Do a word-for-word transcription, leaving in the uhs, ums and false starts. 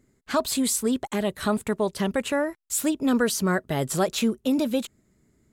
Helps you sleep at a comfortable temperature? Sleep Number smart beds let you individually